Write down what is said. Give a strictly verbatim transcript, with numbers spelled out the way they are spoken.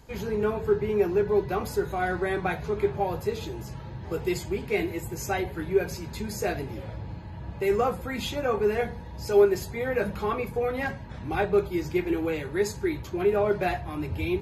Usually known for being a liberal dumpster fire ran by crooked politicians, but this weekend is the site for U F C two seventy. They love free shit over there, so in the spirit of California, MyBookie is giving away a risk-free twenty dollar bet on the game.